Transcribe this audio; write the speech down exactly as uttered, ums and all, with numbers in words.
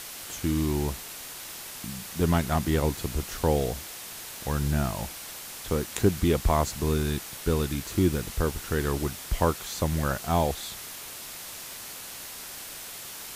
to, they might not be able to patrol or know. So it could be a possibility too that the perpetrator would park somewhere else